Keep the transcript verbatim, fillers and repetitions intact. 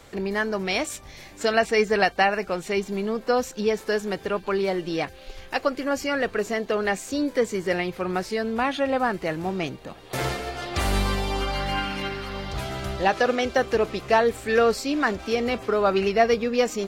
Terminando mes, son las seis de la tarde con seis minutos y esto es Metrópoli al Día. A continuación le presento una síntesis de la información más relevante al momento. La tormenta tropical Flossie mantiene probabilidad de lluvias